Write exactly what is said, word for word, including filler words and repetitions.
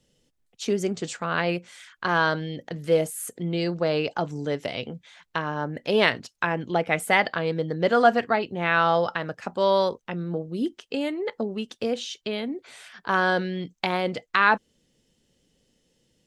choosing to try um, this new way of living. Um, and, and like I said, I am in the middle of it right now. I'm a couple, I'm a week in, a week-ish in, um, and ab-